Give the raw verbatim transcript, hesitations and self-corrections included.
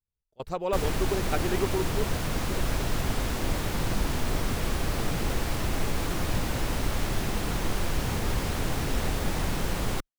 কথা বলা বন্ধ করে কাজে লেগে পড়ুন তো।